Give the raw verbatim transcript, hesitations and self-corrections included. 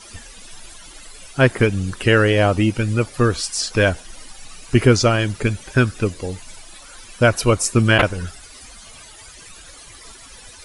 I couldn't carry out even the first step, because I am contemptible. That's what's the matter.